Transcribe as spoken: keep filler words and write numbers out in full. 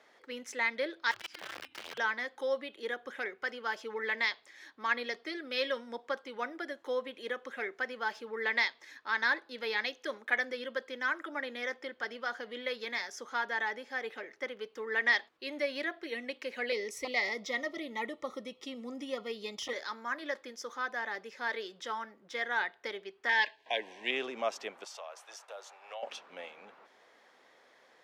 குயின்ஸ்லாந்தில் அதிக கோவிட் இறப்புகள் பதிவாகியுள்ளன. மாநிலத்தில் மேலும் முப்பத்தி ஒன்பது கோவிட் இறப்புகள் பதிவாகியுள்ளன. ஆனால் இவை அனைத்தும் கடந்த இருபத்தி நான்கு மணி நேரத்தில் பதிவாகவில்லை என சுகாதார அதிகாரிகள் தெரிவித்துள்ளனர். இந்த இறப்பு எண்ணிக்கைகளில் சில ஜனவரி நடுப்பகுதிக்கு முந்தியவை என்று அம்மாநிலத்தின் சுகாதார அதிகாரி ஜான் ஜெரார்ட் தெரிவித்தார். I really must emphasize this does not mean